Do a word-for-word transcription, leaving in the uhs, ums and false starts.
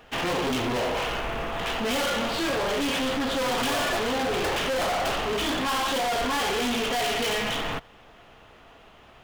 没有不是不没有，不是我的意思是说，那服务这不是他说他也愿意在一边。